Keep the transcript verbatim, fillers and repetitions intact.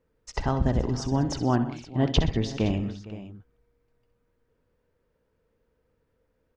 tell that it was once won in a checkers game.